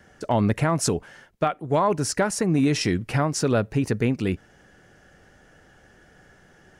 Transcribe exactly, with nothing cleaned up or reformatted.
on the council. But while discussing the issue, Councillor Peter Bentley